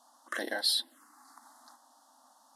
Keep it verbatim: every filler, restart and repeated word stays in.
players.